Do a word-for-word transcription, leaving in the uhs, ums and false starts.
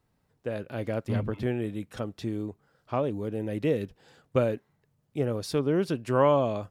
that I got the mm-hmm. opportunity to come to Hollywood, and I did. But, you know, so there's a draw